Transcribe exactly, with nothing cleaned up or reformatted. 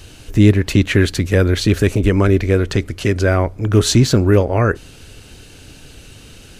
theater teachers together, see if they can get money together, take the kids out and go see some real art.